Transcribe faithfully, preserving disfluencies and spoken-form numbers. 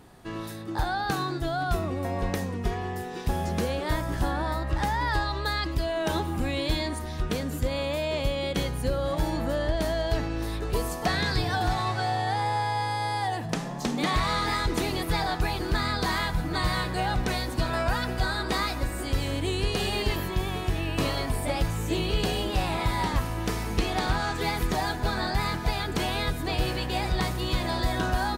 Oh no, today I called all my girlfriends and said it's over, it's finally over. Tonight I'm drinking, celebrating my life with my girlfriends, gonna rock all night in the city, feeling sexy, yeah. Get all dressed up, gonna laugh and dance, maybe get lucky in a little romance.